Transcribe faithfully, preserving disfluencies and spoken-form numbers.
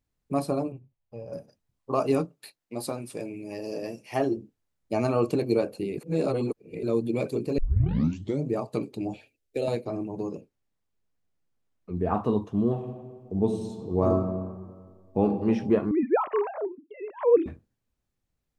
مثلا آه، رأيك مثلا في إن آه، هل يعني أنا لو قلت لك دلوقتي لو دلوقتي قلت لك ده بيعطل الطموح، إيه رأيك عن الموضوع ده؟ بيعطل الطموح. بص، هو هو مش بي...